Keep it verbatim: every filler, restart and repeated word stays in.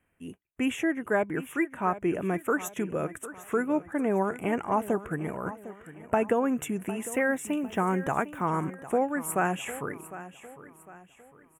Be sure to grab your free copy of my first two books, Frugalpreneur and Authorpreneur, by going to thesarahstjohn.com forward slash free.